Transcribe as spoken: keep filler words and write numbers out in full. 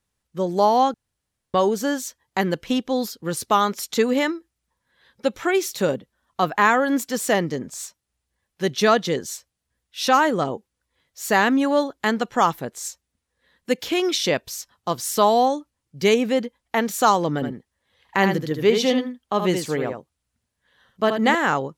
The law, Moses, and the people's response to him, the priesthood of Aaron's descendants, the judges, Shiloh, Samuel and the prophets, the kingships of Saul, David, and Solomon, and the division of Israel. But now